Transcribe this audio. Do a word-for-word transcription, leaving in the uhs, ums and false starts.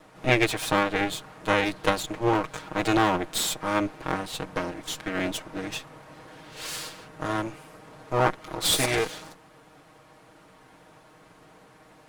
Negative side is that it doesn't work. I don't know, it's um has a bad experience with this. Um alright, I'll see you